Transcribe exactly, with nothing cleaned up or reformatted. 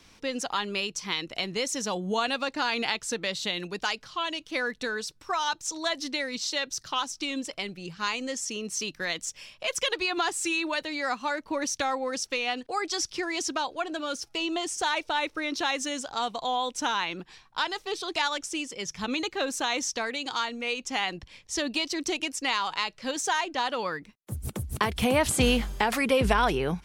Opens on May tenth, and this is a one-of-a-kind exhibition with iconic characters, props, legendary ships, costumes, and behind-the-scenes secrets. It's going to be a must-see whether you're a hardcore Star Wars fan or just curious about one of the most famous sci-fi franchises of all time. Unofficial Galaxies is coming to Kosai starting on May tenth, so get your tickets now at kosai dot org. At K F C, everyday value